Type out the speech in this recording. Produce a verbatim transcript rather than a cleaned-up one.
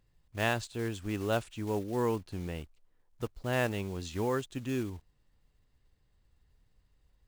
Masters, we left you a world to make. The planning was yours to do.